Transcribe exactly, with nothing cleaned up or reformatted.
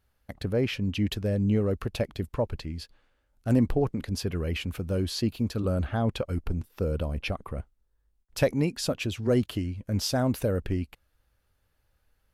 activation due to their neuroprotective properties, an important consideration for those seeking to learn how to open third eye chakra. Techniques such as Reiki and sound therapy